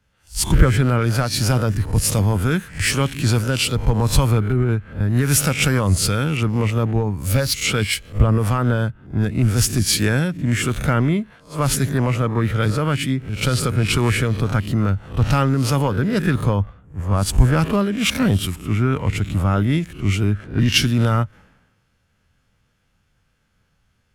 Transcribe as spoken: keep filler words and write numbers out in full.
skupiał się na realizacji zadań tych podstawowych. Środki zewnętrzne pomocowe były niewystarczające, żeby można było wesprzeć planowane inwestycje tymi środkami. Z własnych nie można było ich realizować i często kończyło się to takim totalnym zawodem, nie tylko władz powiatu, ale mieszkańców, którzy oczekiwali, którzy liczyli na